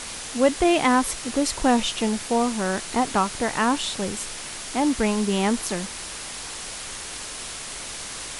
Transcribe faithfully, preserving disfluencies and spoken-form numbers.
Would they ask this question for her at Doctor Ashley's and bring the answer?